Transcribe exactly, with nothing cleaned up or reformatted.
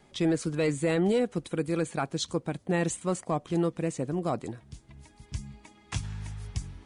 čime su dve zemlje potvrdile strateško partnerstvo sklopljeno pre sedam godina.